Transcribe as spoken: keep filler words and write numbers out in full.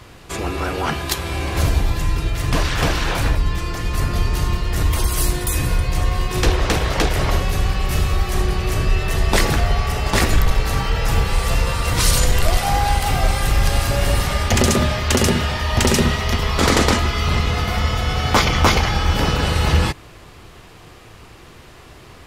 One by one.